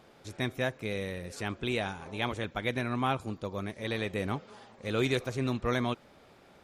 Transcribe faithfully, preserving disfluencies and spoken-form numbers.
Asistencias que se amplía, digamos, el paquete normal junto con el L T, ¿no? El oído está siendo un problema